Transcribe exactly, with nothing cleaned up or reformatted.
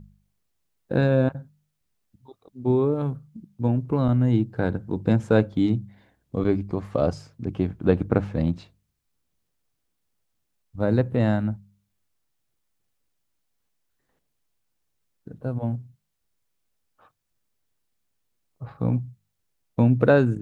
É, boa, bom plano aí, cara. Vou pensar aqui, vou ver o que que eu faço daqui, daqui pra frente. Vale a pena. Tá bom. Foi um, foi um prazer.